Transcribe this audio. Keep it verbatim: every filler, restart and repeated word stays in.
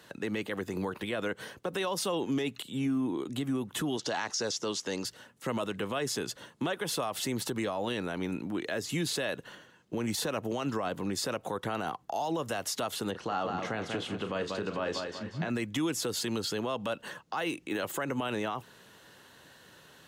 They make everything work together, but they also make you give you tools to access those things from other devices. Microsoft seems to be all in. I mean, we, as you said, when you set up OneDrive, when you set up Cortana, all of that stuff's in the cloud, cloud and transfers from device, device to device, device. Mm-hmm. And they do it so seamlessly well. But I, you know, a friend of mine in the office